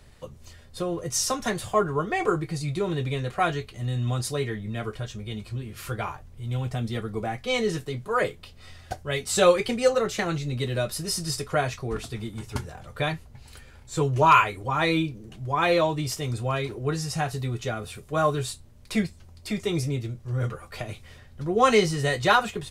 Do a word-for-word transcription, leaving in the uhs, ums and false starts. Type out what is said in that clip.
So it's sometimes hard to remember because you do them in the beginning of the project and then months later you never touch them again. You completely forgot. And the only times you ever go back in is if they break, right? So it can be a little challenging to get it up. So this is just a crash course to get you through that, okay? So why? Why why all these things? Why? What does this have to do with JavaScript? Well, there's two two things you need to remember, okay? Number one is, is that JavaScript's